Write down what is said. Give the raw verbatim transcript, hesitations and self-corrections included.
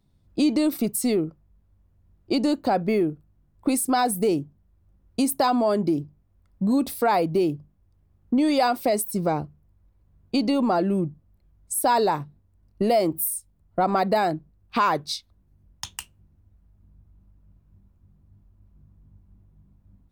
Eid-el-Fitr, Eid-el-Kabir, Christmas Day, Easter Monday, Good Friday, New Yam Festival, Eid-el-Maulud, Salah, Lent, Ramadan, Hajj.